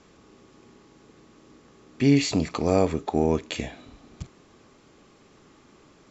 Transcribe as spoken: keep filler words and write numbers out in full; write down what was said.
песни клавы коки